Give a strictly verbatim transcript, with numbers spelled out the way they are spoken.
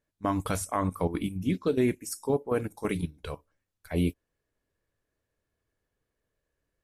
Mankas ankaŭ indiko de episkopo en Korinto kaj